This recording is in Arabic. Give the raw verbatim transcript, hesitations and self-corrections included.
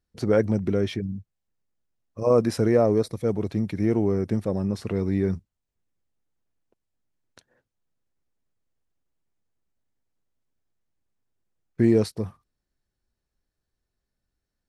بتبقى اجمد بالعيش يعني. اه دي سريعه ويا اسطى فيها بروتين كتير وتنفع مع الناس الرياضيين. في يا اسطى.